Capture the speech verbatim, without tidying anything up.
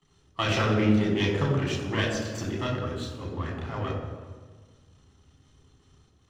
I shall immediately accomplish the rest to the utmost of my power.